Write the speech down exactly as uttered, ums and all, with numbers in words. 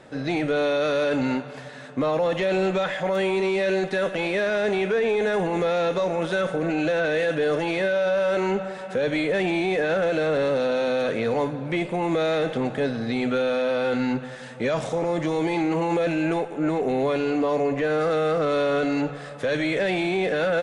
ذبان مرج البحرين يلتقيان بينهما برزخ لا يبغيان فبأي آلاء ربكما تكذبان يخرج منهما اللؤلؤ والمرجان فبأي آلاء